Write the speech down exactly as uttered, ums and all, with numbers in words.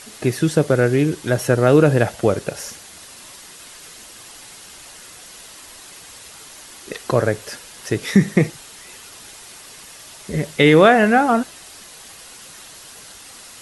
que se usa para abrir las cerraduras de las puertas. Correcto, sí. Y bueno, no...